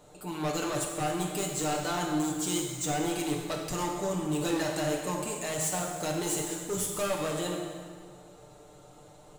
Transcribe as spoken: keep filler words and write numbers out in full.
मगरमच्छ पानी के ज़्यादा नीचे जाने के लिए पत्थरों को निगल जाता है, क्योंकि ऐसा करने से उसका वजन